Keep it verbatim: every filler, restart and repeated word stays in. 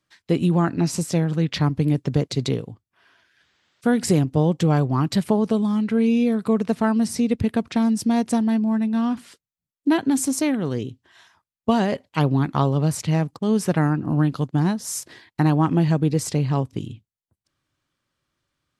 that you aren't necessarily chomping at the bit to do. For example, do I want to fold the laundry or go to the pharmacy to pick up John's meds on my morning off? Not necessarily, but I want all of us to have clothes that aren't a wrinkled mess, and I want my hubby to stay healthy.